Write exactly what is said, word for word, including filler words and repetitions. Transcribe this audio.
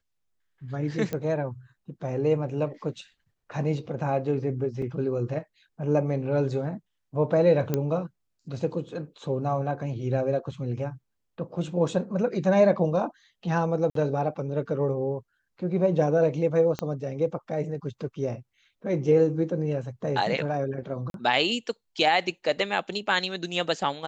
वही चीज तो कह रहा हूँ कि पहले मतलब कुछ खनिज पदार्थ जो इसे बेसिकली बोलते हैं, मतलब मिनरल जो है वो पहले रख लूंगा. जैसे कुछ सोना वोना कहीं हीरा वीरा कुछ मिल गया तो कुछ पोर्शन मतलब इतना ही रखूंगा कि हाँ मतलब दस बारह पंद्रह करोड़ हो. क्योंकि भाई ज्यादा रख लिए भाई वो समझ जाएंगे पक्का इसने कुछ तो किया है. भाई जेल भी तो नहीं जा सकता, इसलिए अरे थोड़ा अलर्ट रहूंगा. भाई तो क्या दिक्कत है, मैं अपनी पानी में दुनिया बसाऊंगा